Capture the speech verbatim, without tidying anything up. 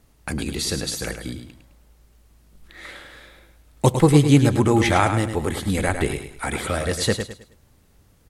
a nikdy se neztratí. Odpovědi nebudou žádné povrchní rady a rychlé recepty.